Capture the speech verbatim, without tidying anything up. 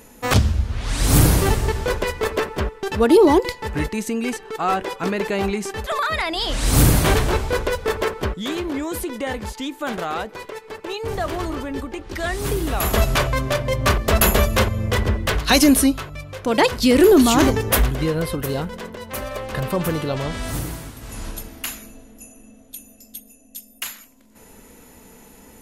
What do you want? British English or American English? Come on, Annie. This music director Stephen Raj, ninda moonu penkutti kandilla. Hi Jansi. Poda yeruma maadu. Idha da solriya? Confirm பண்ணிக்கலாமா?